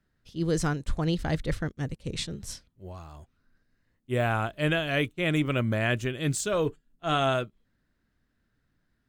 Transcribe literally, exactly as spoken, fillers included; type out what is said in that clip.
He was on twenty-five different medications. Wow. Yeah, and I, I can't even imagine. And so uh,